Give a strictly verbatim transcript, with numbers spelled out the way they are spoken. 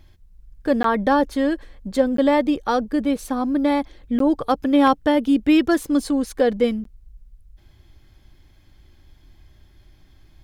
Canada च जंगलै दी अग्ग दे सामनै लोक अपने आपै गी बेबस मसूस करदे न।